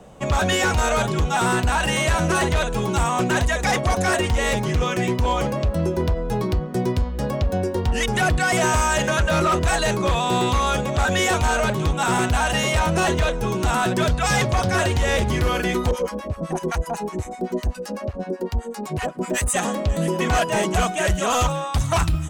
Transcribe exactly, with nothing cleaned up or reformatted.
Mami yang arotunga, nari yang ajotunga, ona jagai pokari jegi lorikon. Idata ya idodo lokale kon. Mami yang arotunga, nari yang ajotunga, dodo ai pokari jegi lorikon. Di mata joke jo.